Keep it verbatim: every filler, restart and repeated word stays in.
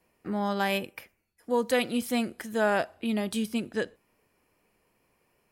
more like, well, don't you think that, you know, do you think that